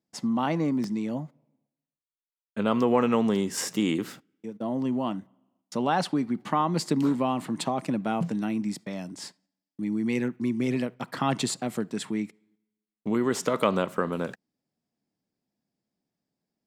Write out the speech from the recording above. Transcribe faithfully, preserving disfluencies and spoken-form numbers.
My name is Neil. And I'm the one and only Steve. You're the only one. So last week we promised to move on from talking about the nineties bands. I mean, we made it, we made it a, a conscious effort this week. We were stuck on that for a minute.